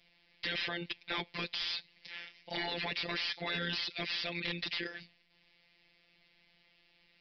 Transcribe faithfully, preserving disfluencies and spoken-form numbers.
different outputs, all of which are squares of some integer.